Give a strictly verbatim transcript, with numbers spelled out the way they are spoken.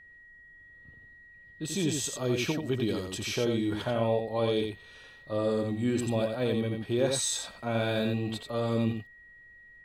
This is a short video to show you how I um, use my A M M P S and um,